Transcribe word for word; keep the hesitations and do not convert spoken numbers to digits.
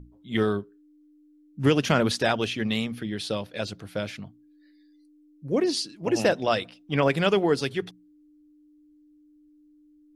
you're really trying to establish your name for yourself as a professional. What is what is that like? You know, like in other words, like you're